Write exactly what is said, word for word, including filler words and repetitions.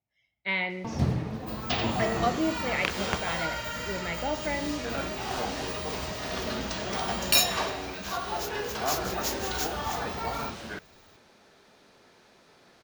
And, like, obviously, I talk about it with my girlfriend.